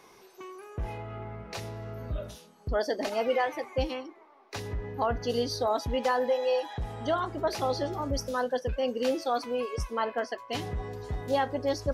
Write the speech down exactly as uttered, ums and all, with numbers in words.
थोड़ा सा धनिया भी डाल सकते हैं, हॉट चिली सॉस भी डाल देंगे। जो आपके पास सॉसेस हो आप इस्तेमाल कर सकते हैं, ग्रीन सॉस भी इस्तेमाल कर सकते हैं, ये आपके टेस्ट के